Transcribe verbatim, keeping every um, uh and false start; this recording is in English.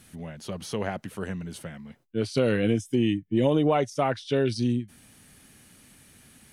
went. So I'm so happy for him and his family. Yes, sir. And it's the the only White Sox jersey